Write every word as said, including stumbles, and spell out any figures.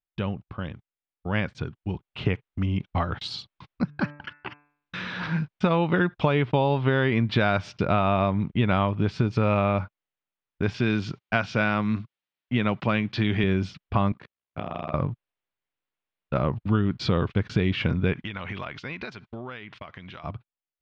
don't print. Rancid will kick me arse. So very playful, very in jest. Um, you know, this is a, this is S M, you know, playing to his punk uh, uh, roots or fixation that, you know, he likes. And he does a great fucking job.